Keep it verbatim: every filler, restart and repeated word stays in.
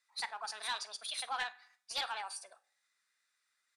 szepnął głosem drżącym i spuściwszy głowę, znieruchomiał od wstydu.